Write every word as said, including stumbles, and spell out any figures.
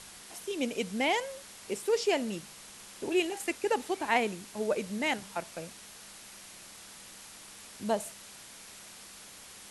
نفسي من ادمان السوشيال ميديا. تقولي لنفسك كده بصوت عالي، هو ادمان حرفيا. بس